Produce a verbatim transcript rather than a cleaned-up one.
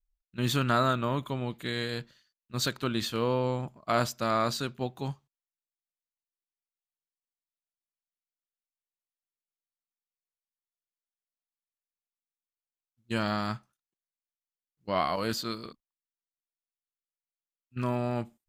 No hizo nada, ¿no? Como que no se actualizó hasta hace poco. Ya. Wow, eso. No.